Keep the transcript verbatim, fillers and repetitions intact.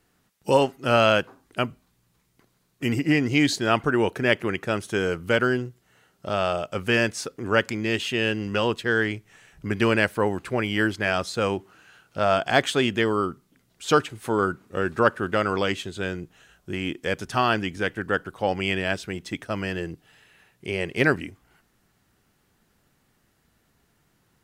Well, uh, I'm in, in Houston. I'm pretty well connected when it comes to veteran uh, events, recognition, military. I've been doing that for over twenty years now. So uh, actually, they were searching for a director of donor relations, and the at the time, the executive director called me in and asked me to come in and and interview.